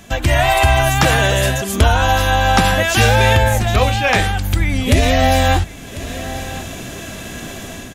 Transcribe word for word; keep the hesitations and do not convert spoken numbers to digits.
I guess that's my church. No shame. Yeah.